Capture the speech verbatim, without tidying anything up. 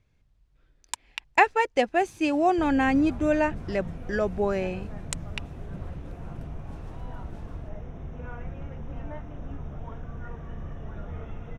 Eƒe teƒe si wonɔna anyi ɖo la le lɔbɔe.